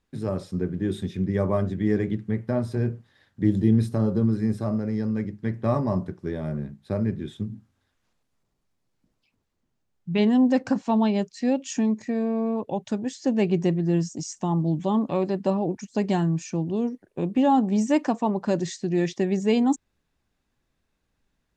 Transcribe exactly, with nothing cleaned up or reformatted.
Güzel aslında, biliyorsun şimdi yabancı bir yere gitmektense bildiğimiz tanıdığımız insanların yanına gitmek daha mantıklı yani. Sen ne diyorsun? Benim de kafama yatıyor çünkü otobüste de gidebiliriz İstanbul'dan. Öyle daha ucuza gelmiş olur. Biraz vize kafamı karıştırıyor. İşte vizeyi nasıl